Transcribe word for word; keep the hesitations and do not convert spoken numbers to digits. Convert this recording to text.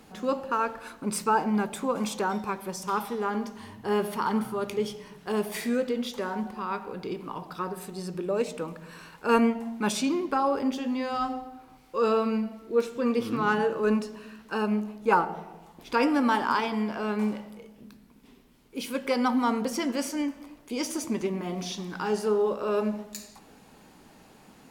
Naturpark, und zwar im Natur- und Sternpark Westhaveland, äh, verantwortlich äh, für den Sternpark und eben auch gerade für diese Beleuchtung. Ähm, Maschinenbauingenieur ähm, ursprünglich mhm. mal und ähm, ja, steigen wir mal ein. Ähm, ich würde gerne noch mal ein bisschen wissen, wie ist es mit den Menschen? Also ähm,